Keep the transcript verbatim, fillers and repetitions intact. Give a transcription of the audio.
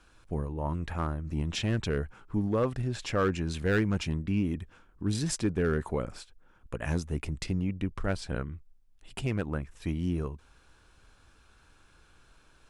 For a long time the enchanter, who loved his charges very much indeed, resisted their request, but as they continued to press him, he came at length to yield.